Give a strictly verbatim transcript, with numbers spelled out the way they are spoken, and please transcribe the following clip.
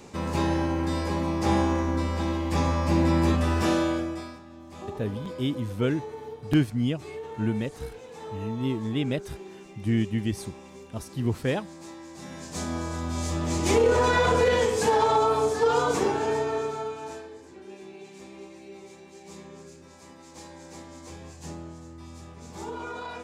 Ta vie et ils veulent devenir le maître, les, les maîtres du, du vaisseau. Alors ce qu'il faut faire,